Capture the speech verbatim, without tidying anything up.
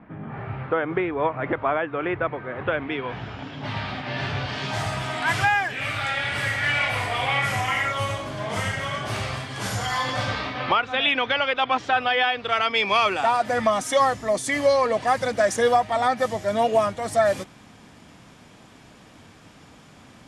Esto es en vivo, hay que pagar dolita porque esto es en vivo. Marcelino, ¿qué es lo que está pasando allá adentro ahora mismo? Habla. Está demasiado explosivo, local treinta y seis va para adelante porque no aguantó esa...